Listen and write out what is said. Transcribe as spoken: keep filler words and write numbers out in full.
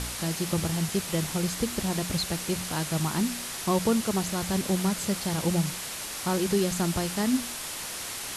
kaji komprehensif dan holistik terhadap perspektif keagamaan maupun kemaslahatan umat secara umum. Hal itu ia sampaikan